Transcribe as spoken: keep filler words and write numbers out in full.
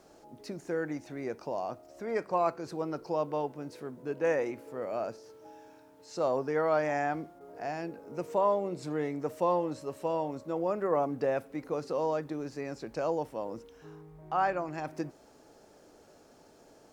two thirty, three o'clock. three o'clock is when the club opens for the day for us. So there I am, and the phones ring, the phones, the phones. No wonder I'm deaf, because all I do is answer telephones. I don't have to